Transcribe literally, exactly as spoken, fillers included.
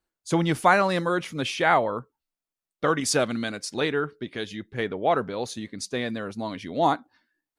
So when you finally emerge from the shower thirty-seven minutes later, because you pay the water bill so you can stay in there as long as you want,